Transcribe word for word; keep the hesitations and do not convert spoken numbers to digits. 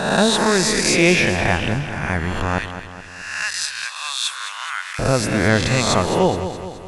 As for asphyxiation, Captain, I replied, the air tanks are full.